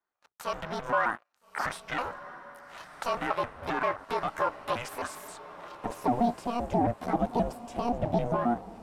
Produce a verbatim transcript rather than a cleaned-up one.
Tend to be more Christian, tend to have a better biblical basis. And so we tend to, Republicans tend to be more